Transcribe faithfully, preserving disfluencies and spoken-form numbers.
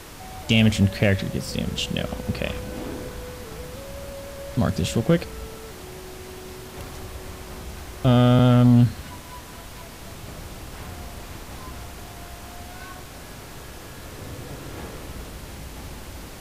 Damage and character gets damaged. No. Okay. Mark this real quick. Um...